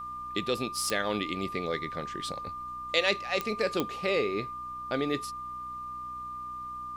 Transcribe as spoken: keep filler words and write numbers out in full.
It doesn't sound anything like a country song. And I, I think that's okay. I mean, it's...